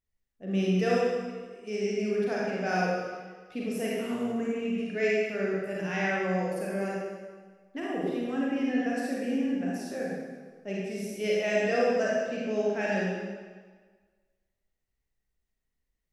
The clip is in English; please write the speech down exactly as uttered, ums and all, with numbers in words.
I mean, don't y you were talking about people saying, "Oh, maybe you'd be great for an I R role, etcetera," like, no, if you wanna be an investor, be an investor. Like, just y and don't let people kind of